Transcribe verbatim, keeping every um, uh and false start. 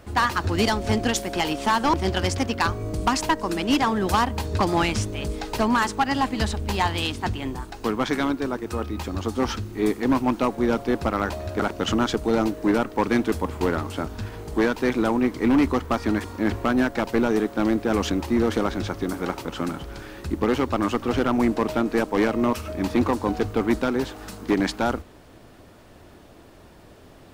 Acudir a un centro especializado, centro de estética, basta con venir a un lugar como este. Tomás, ¿cuál es la filosofía de esta tienda? Pues básicamente la que tú has dicho. Nosotros eh, hemos montado Cuídate para la, que las personas se puedan cuidar por dentro y por fuera. O sea, Cuídate es la el único espacio en, en España que apela directamente a los sentidos y a las sensaciones de las personas. Y por eso para nosotros era muy importante apoyarnos en cinco conceptos vitales: bienestar,